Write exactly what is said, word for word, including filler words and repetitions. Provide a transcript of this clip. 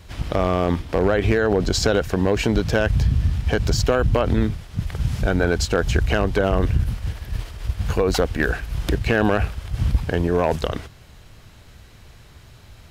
Um, but right here, we'll just set it for motion detect, hit the start button, and then it starts your countdown. Close up your, your camera, and you're all done.